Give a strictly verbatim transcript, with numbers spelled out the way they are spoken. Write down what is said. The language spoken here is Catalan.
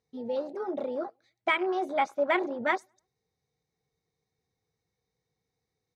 A nivell d'un riu, tant més les seves ribes,